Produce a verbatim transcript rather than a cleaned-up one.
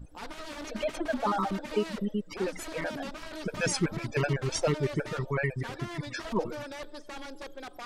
When you get to the bomb, they need to experiment. But this would be done in a slightly different way, and you could control it.